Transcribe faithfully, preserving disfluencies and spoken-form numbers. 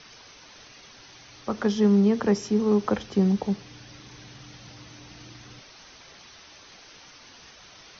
покажи мне красивую картинку